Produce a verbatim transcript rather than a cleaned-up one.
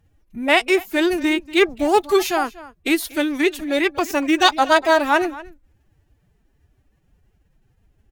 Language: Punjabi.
ਮੈਂ ਇਹ ਫਿਲਮ ਦੇਖ ਕੇ ਬਹੁਤ ਖੁਸ਼ ਹਾਂ। ਇਸ ਫਿਲਮ ਵਿੱਚ ਮੇਰੇ ਪਸੰਦੀਦਾ ਅਦਾਕਾਰ ਹਨ।